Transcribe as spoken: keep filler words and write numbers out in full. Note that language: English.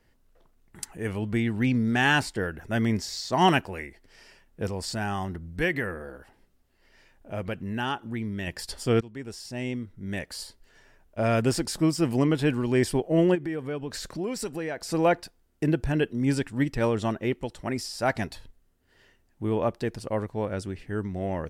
It'll be remastered. That means sonically it'll sound bigger, uh, but not remixed. So it'll be the same mix. Uh, this exclusive limited release will only be available exclusively at select independent music retailers on April twenty-second. We will update this article as we hear more.